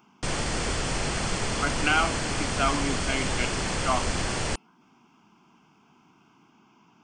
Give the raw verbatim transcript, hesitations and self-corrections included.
But now the sound inside had stopped.